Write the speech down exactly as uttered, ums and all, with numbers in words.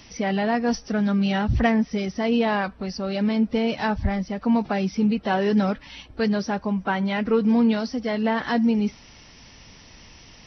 a la gastronomía francesa y a, pues obviamente a Francia como país invitado de honor, pues nos acompaña Ruth Muñoz, ella es la administradora